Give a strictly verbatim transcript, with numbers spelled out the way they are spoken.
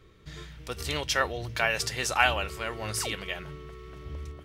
But the Tingle chart will guide us to his island if we ever want to see him again.